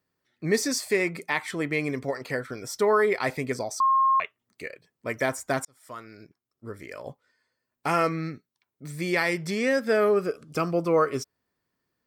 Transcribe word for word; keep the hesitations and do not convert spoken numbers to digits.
Missus Fig actually being an important character in the story, I think is also quite good. Like that's that's a fun reveal. Um, the idea though that Dumbledore is